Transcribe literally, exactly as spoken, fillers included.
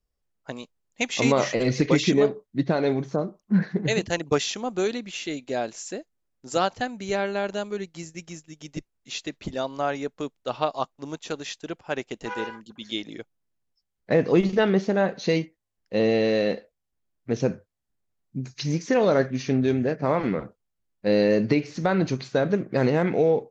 Hani hep şeyi Ama düşünüyorum. ense köküne Başıma bir tane vursan. evet hani başıma böyle bir şey gelse zaten bir yerlerden böyle gizli gizli gidip işte planlar yapıp daha aklımı çalıştırıp hareket ederim gibi geliyor. Evet, o yüzden mesela şey, e, mesela fiziksel olarak düşündüğümde, tamam mı? E, Dex'i ben de çok isterdim. Yani hem o